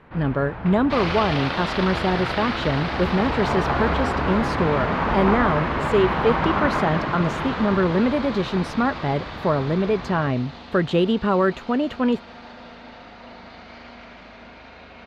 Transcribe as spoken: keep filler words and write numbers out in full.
Number, number one in customer satisfaction with mattresses purchased in-store. And now, save fifty percent on the Sleep Number limited edition smart bed for a limited time. For J D Power twenty twenty